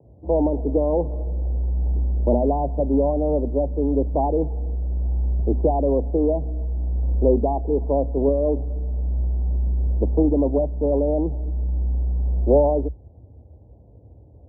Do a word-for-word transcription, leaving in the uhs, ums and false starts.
Four months ago, when I last had the honor of addressing this body, the shadow of fear lay darkly across the world. The freedom of West Berlin was